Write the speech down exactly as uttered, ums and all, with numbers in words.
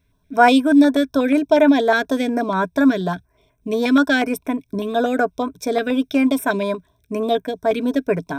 വൈകുന്നത് തൊഴിൽപരമല്ലാത്തതെന്ന് മാത്രമല്ല, നിയമകാര്യസ്ഥൻ നിങ്ങളോടൊപ്പം ചെലവഴിക്കേണ്ട സമയം നിങ്ങൾക്ക് പരിമിതപ്പെടുത്താം.